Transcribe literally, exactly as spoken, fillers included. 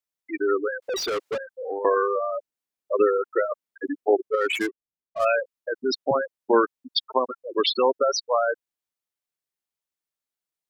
either land this airplane or uh, other aircraft, maybe pull the parachute. Uh, at this point, we're confirming that we're still classified.